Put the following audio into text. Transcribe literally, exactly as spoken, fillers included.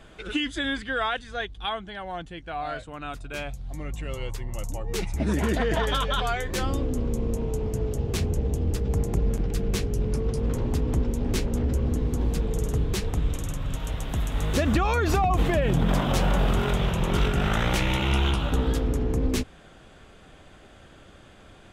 He keeps in his garage. He's like, I don't think I want to take the R S one out today. I'm gonna trailer that thing in my apartment. Fire down. The door's open!